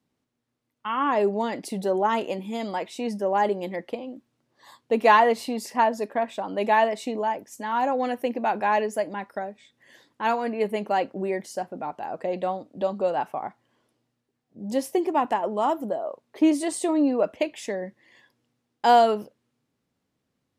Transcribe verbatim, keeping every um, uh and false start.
I want to delight in him like she's delighting in her king. The guy that she has a crush on. The guy that she likes. Now, I don't want to think about God as like my crush. I don't want you to think like weird stuff about that, okay? Don't, don't go that far. Just think about that love, though. He's just showing you a picture of